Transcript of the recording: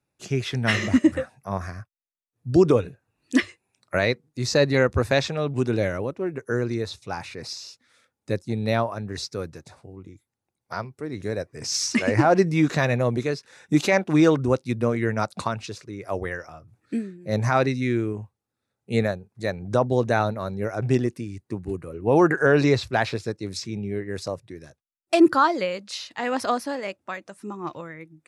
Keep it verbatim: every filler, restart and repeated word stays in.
Occasional background. Oh, ha? Budol. Right? You said you're a professional budolera. What were the earliest flashes that you now understood that, holy, I'm pretty good at this? Right? How did you kind of know? Because you can't wield what you know you're not consciously aware of. Mm. And how did you, you know, again, double down on your ability to budol? What were the earliest flashes that you've seen you yourself do that? In college, I was also like part of mga org.